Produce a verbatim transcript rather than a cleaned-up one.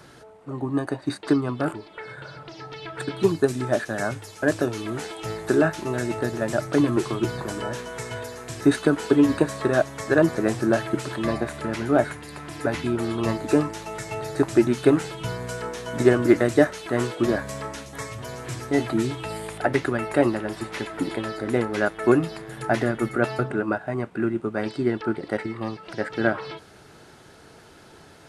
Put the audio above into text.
menggunakan sistem yang baru. Seperti yang kita lihat sekarang, pada tahun ini, setelah negara kita dilanda pandemik covid sembilan belas, sistem pendidikan secara dalam talian telah diperkenalkan secara meluas bagi menggantikan sistem pendidikan di dalam bilik darjah dan kuliah. Jadi, ada kebaikan dalam sistem pendidikan dalam talian walaupun ada beberapa kelemahan yang perlu diperbaiki dan perlu diatasi dengan keras-keras.